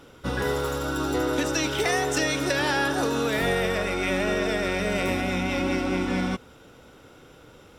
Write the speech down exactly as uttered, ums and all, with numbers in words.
'Cause they can't take that away.